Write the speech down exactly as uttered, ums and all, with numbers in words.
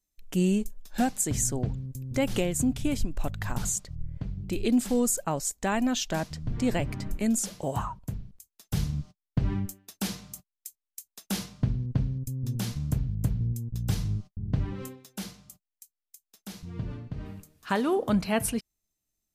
G hört sich so, der Gelsenkirchen-Podcast. Die Infos aus deiner Stadt direkt ins Ohr. Hallo und herzlich